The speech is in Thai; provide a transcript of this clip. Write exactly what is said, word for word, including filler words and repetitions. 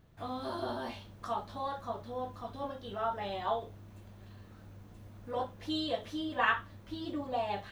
โอ้ยขอโทษขอโทษขอโทษมากี่รอบแล้วรถพี่อ่ะพี่รักพี่ดูแล